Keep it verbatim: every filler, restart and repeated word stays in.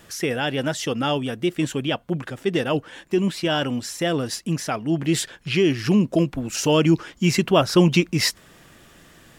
Serária Nacional e a Defensoria Pública Federal denunciaram celas insalubres, jejum compulsório e situação de